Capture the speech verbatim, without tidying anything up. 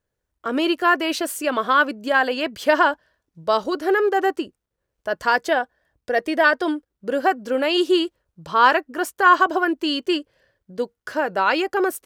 अमेरिकादेशस्य महाविद्यालयेभ्यः बहुधनं ददति, तथा च प्रतिदातुं बृहद्ऋणैः भारग्रस्ताः भवन्ति इति दुःखदायकम् अस्ति।